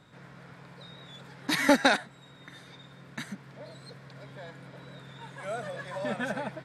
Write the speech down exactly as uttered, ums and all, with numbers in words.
Okay. Good? Okay, hold on a second.